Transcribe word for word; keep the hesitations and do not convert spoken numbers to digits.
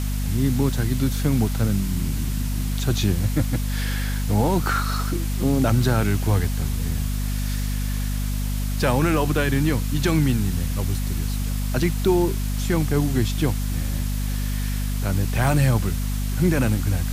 이 뭐 자기도 수영 못하는 처지에 어, 그, 어, 남자를 구하겠다고. 예. 자, 오늘 러브다이리는요 이정민님의 러브스토리였습니다. 아직도 수영 배우고 계시죠? 네. 그다음에 대한해협을 횡단하는 그날.